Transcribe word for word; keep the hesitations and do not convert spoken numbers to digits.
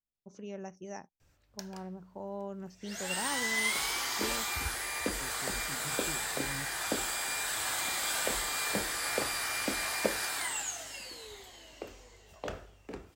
frío en la ciudad, como a lo mejor unos cinco grados.